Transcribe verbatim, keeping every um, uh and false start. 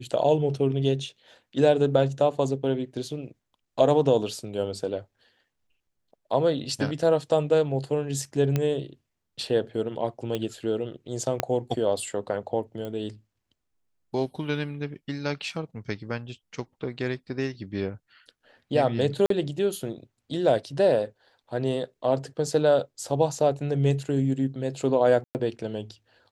İşte al motorunu geç. İleride belki daha fazla para biriktirirsin. Araba da alırsın diyor mesela. Ama işte Ya, bir taraftan da motorun risklerini şey yapıyorum, aklıma getiriyorum. İnsan ok- korkuyor az çok. Hani korkmuyor değil. bu okul döneminde bir- illaki şart mı peki? Bence çok da gerekli değil gibi ya. Ne Ya bileyim. metro ile gidiyorsun illaki de hani artık mesela sabah saatinde metroya yürüyüp metroda ayakta beklemek.